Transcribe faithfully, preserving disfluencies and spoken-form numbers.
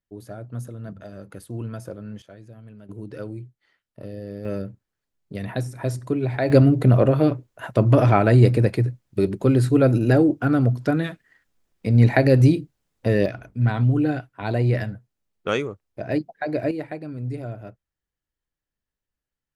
وساعات مثلا ابقى كسول مثلا مش عايز اعمل مجهود قوي. آه يعني حاسس حاسس كل حاجه ممكن اقراها هطبقها عليا كده كده ب- بكل سهوله لو انا مقتنع ان الحاجه دي آه معموله عليا انا. ايوه. فاي حاجه اي حاجه من دي